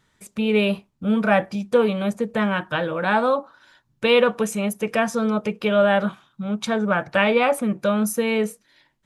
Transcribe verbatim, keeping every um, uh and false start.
respire un ratito y no esté tan acalorado, pero pues en este caso no te quiero dar muchas batallas, entonces